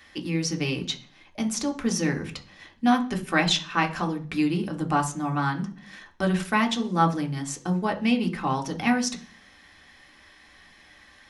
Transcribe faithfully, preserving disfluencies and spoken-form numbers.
years of age, and still preserved, not the fresh, high-colored beauty of the Basse Normande, but a fragile loveliness of what may be called an aristocratic.